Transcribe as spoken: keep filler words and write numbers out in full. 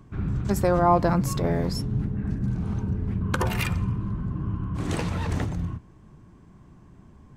Because they were all downstairs.